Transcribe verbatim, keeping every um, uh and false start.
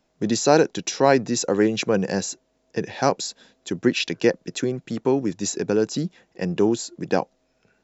We decided to try this arrangement as it helps to bridge the gap between people with disability and those without